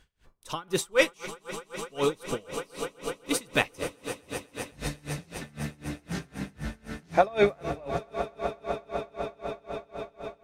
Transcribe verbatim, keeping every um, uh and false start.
Time to switch. Spoil sports. This is better. Hello and welcome.